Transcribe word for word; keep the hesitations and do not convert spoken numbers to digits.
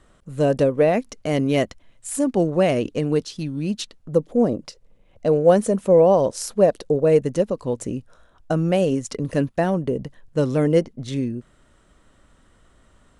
the direct and yet simple way in which he reached the point and once and for all swept away the difficulty, amazed and confounded the learned Jew.